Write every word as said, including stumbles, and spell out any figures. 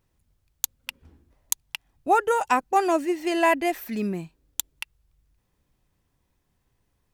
Woɖo akpɔnɔ vivi la ɖe fli me.